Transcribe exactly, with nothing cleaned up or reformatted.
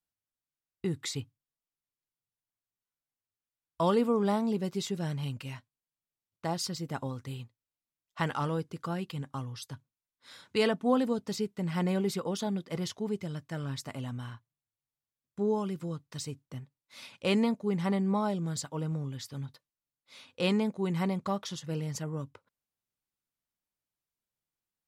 Yksi. Oliver Langley veti syvään henkeä. Tässä sitä oltiin. Hän aloitti kaiken alusta. Vielä puoli vuotta sitten hän ei olisi osannut edes kuvitella tällaista elämää. Puoli vuotta sitten, ennen kuin hänen maailmansa oli mullistunut. Ennen kuin hänen kaksosveljensä Rob